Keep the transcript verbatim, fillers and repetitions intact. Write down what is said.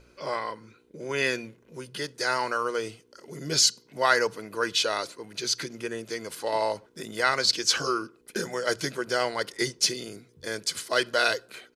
Um, when we get down early, we miss wide open great shots, but we just couldn't get anything to fall. Then Giannis gets hurt, and we're, I think we're down like eighteen. And to fight back